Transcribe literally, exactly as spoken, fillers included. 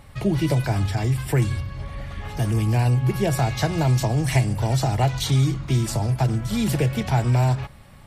ผู้ที่ต้องการใช้ฟรีแต่หน่วยงานวิทยาศาสตร์ชั้นนำสองแห่งของสหรัฐชี้ปี สองพันยี่สิบเอ็ด ที่ผ่านมา